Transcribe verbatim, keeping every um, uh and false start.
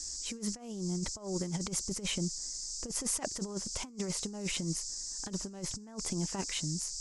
She was vain and bold in her disposition, but susceptible of the tenderest emotions and of the most melting affections.